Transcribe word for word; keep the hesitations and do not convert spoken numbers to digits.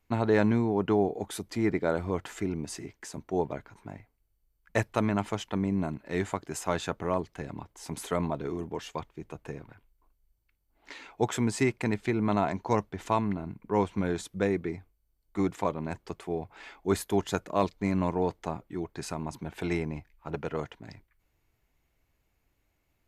hade jag nu och då också tidigare hört filmmusik som påverkat mig. Ett av mina första minnen är ju faktiskt High Chaparral-temat som strömmade ur vår svartvita tv. Också musiken i filmerna En korp i famnen, Rosemary's Baby, Gudfadern ett och två och i stort sett allt Nino Rota gjort tillsammans med Fellini hade berört mig.